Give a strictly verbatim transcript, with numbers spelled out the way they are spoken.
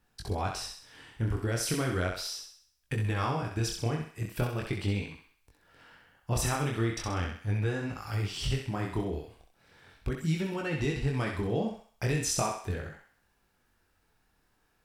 squat, and progressed through my reps. And now at this point, it felt like a game. I was having a great time, and then I hit my goal. But even when I did hit my goal, I didn't stop there.